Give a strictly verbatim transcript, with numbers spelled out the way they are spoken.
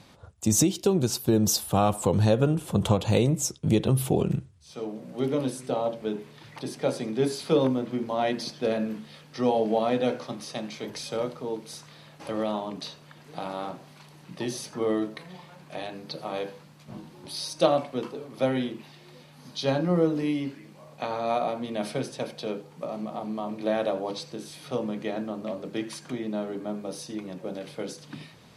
Die Sichtung des Films Far From Heaven von Todd Haynes wird empfohlen. So we're going to start with discussing this film and we might then draw wider concentric circles around uh, this work, and I start with very generally uh, I mean I first have to um, I'm, I'm glad I watched this film again on, on the big screen. I remember seeing it when it first